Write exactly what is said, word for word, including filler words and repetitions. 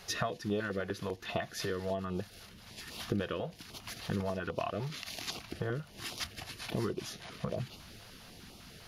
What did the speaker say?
It's held together by this little tags here, one on the, the middle and one at the bottom here. Oh, where it is? Hold on.